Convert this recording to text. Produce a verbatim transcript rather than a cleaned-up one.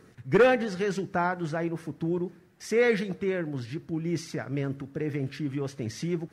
grandes resultados aí no futuro, seja em termos de policiamento preventivo e ostensivo,